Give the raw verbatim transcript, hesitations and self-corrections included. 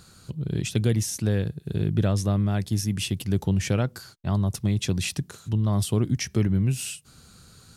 İşte Galis'le biraz daha merkezi bir şekilde konuşarak anlatmaya çalıştık. Bundan sonra üç bölümümüz